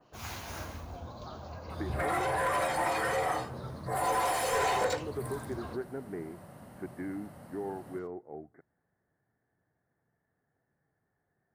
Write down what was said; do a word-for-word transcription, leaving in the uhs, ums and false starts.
Of the book it is written of me to do your will, O God.